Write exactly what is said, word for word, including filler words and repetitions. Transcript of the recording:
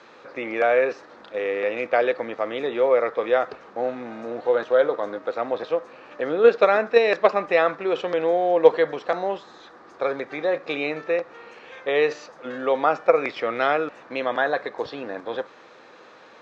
Actividades eh, en Italia con mi familia, yo era todavía un, un jovenzuelo cuando empezamos eso. El menú de restaurante es bastante amplio, es un menú, lo que buscamos transmitir al cliente es lo más tradicional. Mi mamá es la que cocina, entonces